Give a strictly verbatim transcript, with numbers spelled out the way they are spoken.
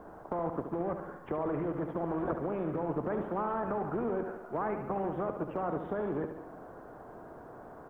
Across the floor, Charlie Hill gets on the left wing, goes the baseline, no good. Wright goes up to try to save it.